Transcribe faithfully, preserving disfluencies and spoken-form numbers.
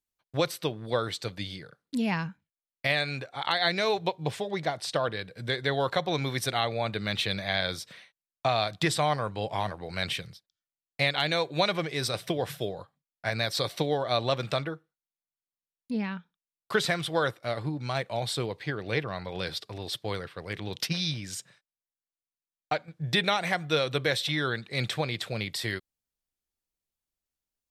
what's the worst of the year? Yeah. And I, I know b- before we got started, th- there were a couple of movies that I wanted to mention as uh, dishonorable honorable mentions. And I know one of them is a Thor four, and that's a Thor uh, Love and Thunder. Yeah. Chris Hemsworth, uh, who might also appear later on the list, a little spoiler for later, a little tease, uh, did not have the, the best year in, in twenty twenty-two.